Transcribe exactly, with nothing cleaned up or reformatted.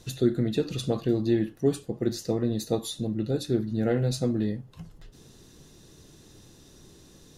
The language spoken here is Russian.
Шестой комитет рассмотрел девять просьб о предоставлении статуса наблюдателя в Генеральной Ассамблее.